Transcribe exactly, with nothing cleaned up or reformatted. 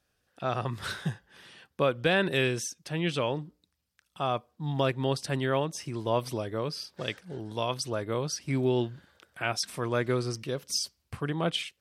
Um, but Ben is ten years old. Uh, like most ten-year-olds, he loves Legos. Like, loves Legos. He will ask for Legos as gifts pretty much